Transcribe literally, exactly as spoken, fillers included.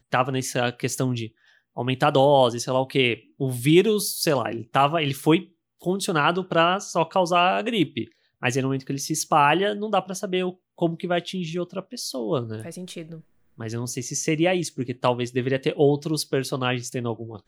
tava nessa questão de aumentar a dose, sei lá o quê. O vírus, sei lá, ele, tava, ele foi condicionado para só causar a gripe. Mas aí no momento que ele se espalha, não dá para saber o, como que vai atingir outra pessoa, né? Faz sentido. Mas eu não sei se seria isso, porque talvez deveria ter outros personagens tendo alguma